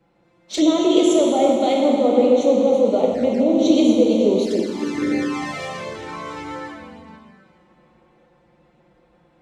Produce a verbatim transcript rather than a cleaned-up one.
Shinali is survived by her brother Yashodhara Phogat, with whom she is very close to.